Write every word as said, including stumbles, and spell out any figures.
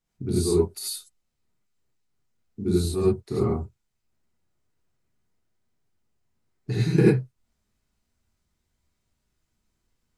بالظبط. بالظبط اه.